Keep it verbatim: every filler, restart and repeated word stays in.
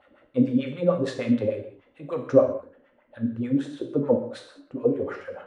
In the evening of the same day, he got drunk and used the books to a Yorkshire.